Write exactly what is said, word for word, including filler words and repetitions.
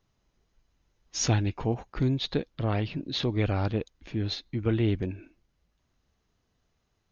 Seine Kochkünste reichen so gerade fürs Überleben.